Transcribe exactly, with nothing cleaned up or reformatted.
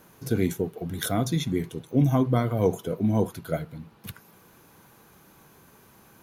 De tarieven op obligaties weer tot onhoudbare hoogte omhoog te kruipen.